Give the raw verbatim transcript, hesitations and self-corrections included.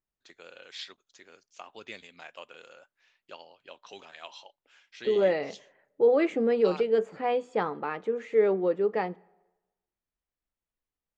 这个食这个杂货店里买到的要要口感要好，所以对，我为什么有啊，这个猜想吧，就是我就感